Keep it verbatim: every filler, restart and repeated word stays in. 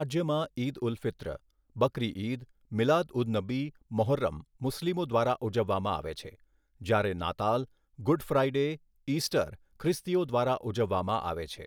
રાજ્યમાં ઈદ ઉલ ફિત્ર, બકરી ઈદ, મિલાદ ઉન નબી, મોહર્રમ મુસ્લિમો દ્વારા ઉજવવામાં આવે છે, જ્યારે નાતાલ, ગુડ ફ્રાઇડે, ઇસ્ટર ખ્રિસ્તીઓ દ્વારા ઉજવવામાં આવે છે.